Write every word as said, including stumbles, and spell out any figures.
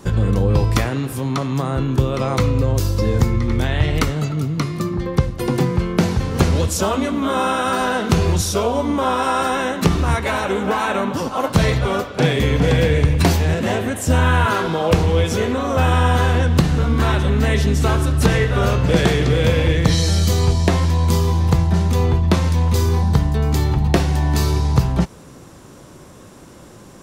An oil can for my mind, but I'm not dead man. What's on your mind? Well, so am mine. I gotta write them on a paper, baby. And every time, always in a line, the imagination starts to taper, baby.